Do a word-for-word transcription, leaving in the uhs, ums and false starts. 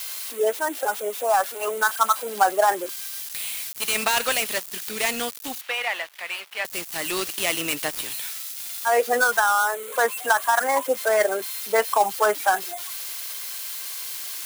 y eso entonces se hace una cama como más grande. Sin embargo, la infraestructura no supera las carencias en salud y alimentación. A veces nos daban pues la carne súper descompuesta.